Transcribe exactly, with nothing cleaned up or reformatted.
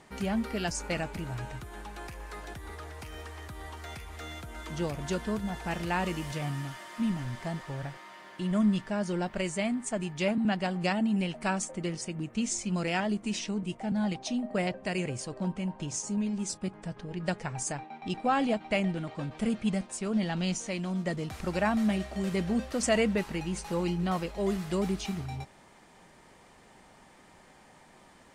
anche la sfera privata. Giorgio torna a parlare di Gemma, mi manca ancora. In ogni caso la presenza di Gemma Galgani nel cast del seguitissimo reality show di Canale cinque ha reso contentissimi gli spettatori da casa, i quali attendono con trepidazione la messa in onda del programma, il cui debutto sarebbe previsto o il nove o il dodici luglio.